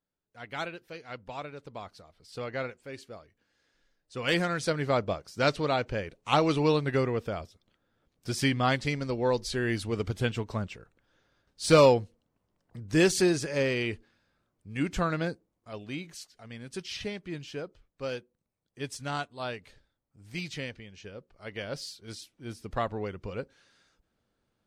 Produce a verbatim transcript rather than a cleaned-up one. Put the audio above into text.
I got it at fa- I bought it at the box office, so I got it at face value. So eight hundred seventy-five bucks. That's what I paid. I was willing to go to a thousand to see my team in the World Series with a potential clincher. So this is a new tournament, a league. I mean, it's a championship, but it's not like the championship, I guess, is is the proper way to put it.